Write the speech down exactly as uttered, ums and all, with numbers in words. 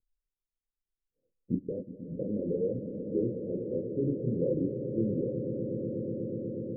Bangalore, based at Silicon Valley, India.